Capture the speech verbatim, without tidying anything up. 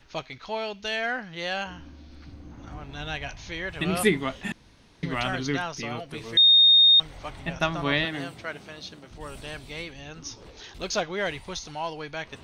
Fucking coiled there, yeah. Oh, and then I got feared. Well, sì, he returns now, so I won't be feared. Fucking got stomach on him, try to finish him before the damn game ends. Looks like we already pushed him all the way back to